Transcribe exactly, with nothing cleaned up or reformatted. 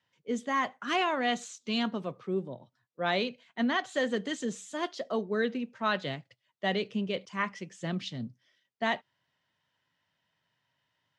is that I R S stamp of approval, right? And that says that this is such a worthy project that it can get tax exemption. That